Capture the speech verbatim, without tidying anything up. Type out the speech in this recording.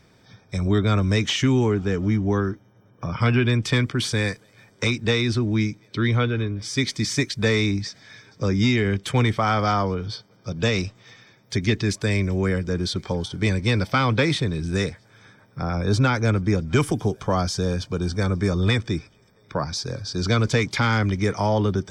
And we're going to make sure that we work one hundred ten percent, eight days a week, three hundred sixty-six days a year, twenty-five hours a day to get this thing to where that it's supposed to be. And again, the foundation is there. Uh, it's not going to be a difficult process, but it's going to be a lengthy process. It's going to take time to get all of the